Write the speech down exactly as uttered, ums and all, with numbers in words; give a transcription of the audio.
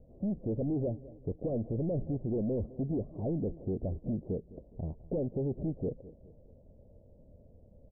基础什么意思？就冠词什么基础就是没有实际含义的词叫基词啊，冠词是基词。